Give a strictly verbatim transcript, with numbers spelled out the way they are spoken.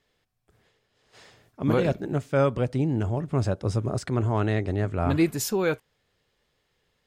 Ja, men det är att något förberett innehåll på något sätt. Och så ska man ha en egen jävla... Men det är inte så jag